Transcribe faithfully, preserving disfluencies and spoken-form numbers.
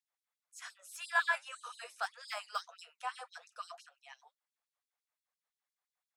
陳師奶要去粉嶺樂明街搵個朋友。